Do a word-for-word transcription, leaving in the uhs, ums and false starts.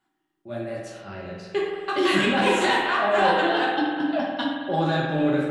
When they're tired. Or they're bored of